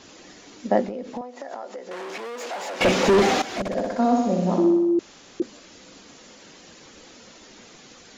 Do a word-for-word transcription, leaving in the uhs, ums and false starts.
but they pointed out that the reviews are subjective and the accounts may not.